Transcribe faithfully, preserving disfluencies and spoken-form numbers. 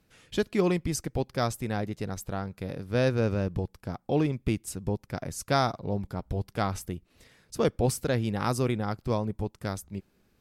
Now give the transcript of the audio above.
Všetky olympijské podcasty nájdete na stránke w w w bodka olympic bodka es ka lomka podcasty. Svoje postrehy, názory na aktuálny podcast mi